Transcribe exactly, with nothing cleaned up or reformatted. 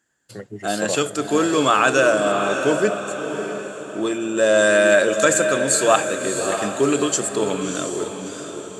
سمعتوش انا الصراحه. شفت كله ما عدا كوفيد والقيصر كان نص واحده كده، لكن كل دول شفتهم من اول.